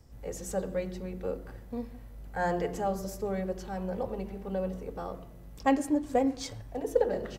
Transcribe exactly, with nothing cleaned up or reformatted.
It's a celebratory book, mm. and it tells the story of a time that not many people know anything about. And it's an adventure. And it's an adventure.